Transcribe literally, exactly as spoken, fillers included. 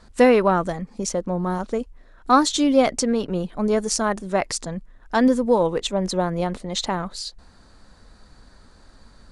"Very well, then," he said more mildly. "Ask Juliet to meet me on the other side of the Rexton, under the wall which runs around the unfinished house."